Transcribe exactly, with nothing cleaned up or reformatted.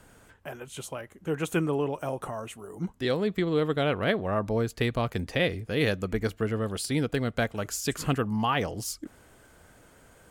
And it's just like, they're just in the little Elcar's room. The only people who ever got it right were our boys Tabok and Tay. They had the biggest bridge I've ever seen. The thing went back like six hundred miles.